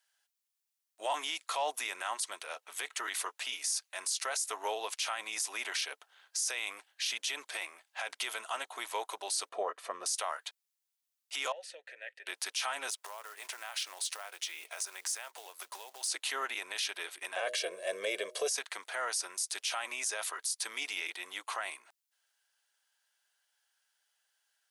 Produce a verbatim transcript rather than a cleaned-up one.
Wang Yi called the announcement a victory for peace and stressed the role of Chinese leadership, saying Xi Jinping had given unequivocal support from the start. He also connected it to China's broader international strategy as an example of the global security initiative in action and made implicit comparisons to Chinese efforts to mediate in Ukraine.